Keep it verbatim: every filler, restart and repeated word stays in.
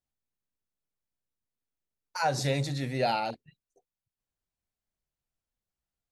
Agente de viagem.